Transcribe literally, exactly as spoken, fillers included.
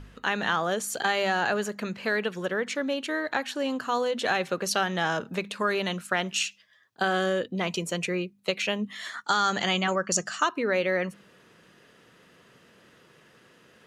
I'm Alice. I uh, I was a comparative literature major actually in college. I focused on uh, Victorian and French uh, nineteenth century fiction, um, and I now work as a copywriter. And